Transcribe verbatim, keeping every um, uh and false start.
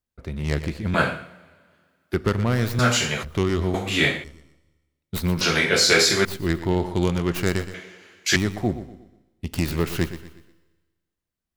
ніяких імен. Тепер має значення, хто його вб'є. Знуджений есесівець, у якого холоне вечеря, чи Якуб, який звершить